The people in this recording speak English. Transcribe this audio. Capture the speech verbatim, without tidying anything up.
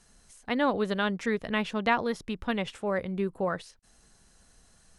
I know it was an untruth, and I shall doubtless be punished for it in due course.